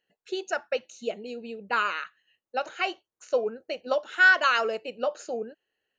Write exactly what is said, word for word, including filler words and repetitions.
พี่จะไปเขียนรีวิวด่าแล้วให้ศูนย์ติดลบห้าดาวเลยติดลบศูนย์